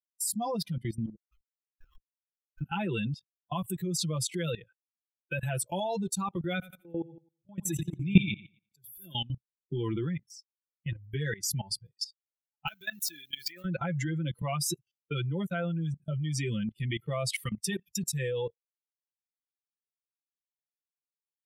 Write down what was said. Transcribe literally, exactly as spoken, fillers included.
smallest countries in the world. An island off the coast of Australia that has all the topographical points that you need to film Lord of the Rings in a very small space. I've been to New Zealand. I've driven across it. The North Island of New Zealand can be crossed from tip to tail